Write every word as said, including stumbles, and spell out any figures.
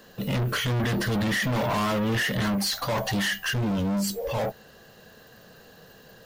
It included traditional Irish and Scottish tunes, pop